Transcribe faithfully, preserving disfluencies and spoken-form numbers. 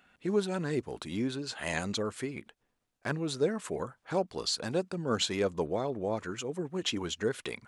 He was unable to use his hands or feet, and was therefore helpless and at the mercy of the wild waters over which he was drifting.